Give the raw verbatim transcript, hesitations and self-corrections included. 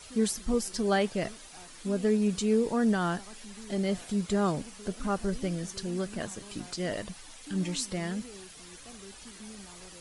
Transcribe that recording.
You're supposed to like it, whether you do or not, and if you don't, the proper thing is to look as if you did. Understand?